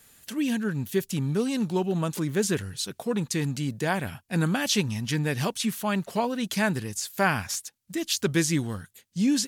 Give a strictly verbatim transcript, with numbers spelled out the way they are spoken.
three hundred fifty million global monthly visitors, according to Indeed data, and a matching engine that helps you find quality candidates fast. Ditch the busy work. Use